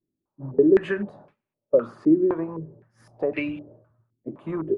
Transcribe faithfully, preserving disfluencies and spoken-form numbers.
Diligent, persevering, steady, acute